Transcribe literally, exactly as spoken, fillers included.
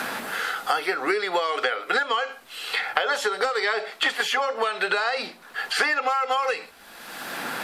I get really wild about it, but never mind. Hey, listen, I've got to go. Just a short one today. See you tomorrow morning.